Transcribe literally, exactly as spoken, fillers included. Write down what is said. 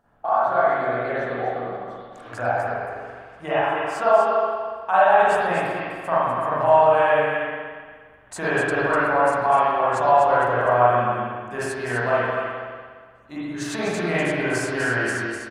Odds are you're going to get the Bulls. Exactly. Yeah. So I, I just think from from Holiday to to Rick Lawrence to Bobby Morris, all players they brought in this year, like you're seeing two games into the series.